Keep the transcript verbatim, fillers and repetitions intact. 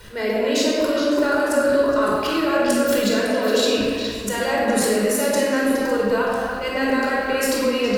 Marination करून ताका जर तो आख्खी रात जर फ्रिजांत दवरशी जाल्यार दुसऱ्या दिसा जेन्ना तूं करता तेन्ना ताका टेस्ट बरी येता.